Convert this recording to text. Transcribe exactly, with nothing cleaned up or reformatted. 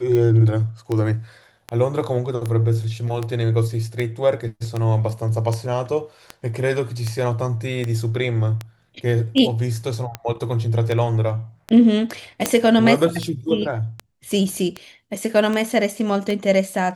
eh, scusami, a Londra comunque dovrebbe esserci molti negozi di streetwear che sono abbastanza appassionato e credo che ci siano tanti di Supreme che ho Sì, visto e sono molto concentrati a Londra. mhm. E secondo me Dovrebbe esserci due o saresti, tre. sì, sì, e secondo me saresti molto interessato